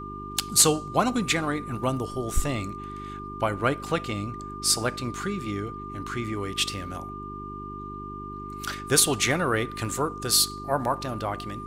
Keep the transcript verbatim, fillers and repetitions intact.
So why don't we generate and run the whole thing by right-clicking, selecting Preview, and Preview H T M L. This will generate, convert this our Markdown document